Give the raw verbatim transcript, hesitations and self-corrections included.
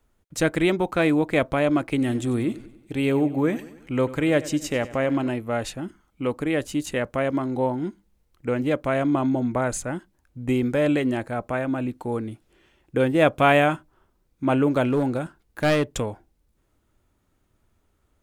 Chak riembo ka iwuok e apaya ma Kinyanjui, rie ugwe, lokri achich e apaya ma Naivasha, lokri achich e apaya ma Ngong, donji e apaya ma Mombasa, dhi mbele nyaka apaya ma Likoni. Donji e apaya ma Lunga Lunga, kae to